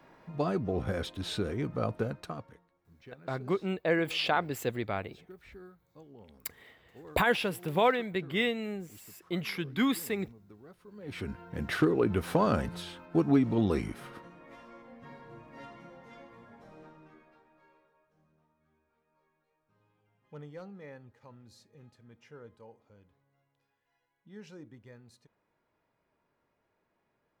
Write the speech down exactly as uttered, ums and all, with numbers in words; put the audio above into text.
Bible has to say about that topic. A guten Erev Shabbos, everybody. Parshas Devarim begins introducing the Reformation and truly defines what we believe. When a young man comes into mature adulthood, usually begins to